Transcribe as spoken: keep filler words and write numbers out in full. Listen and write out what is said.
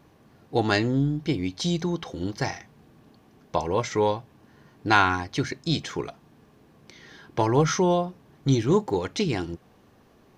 我们便与基督同在。保罗说，那就是益处了。保罗说，你如果这样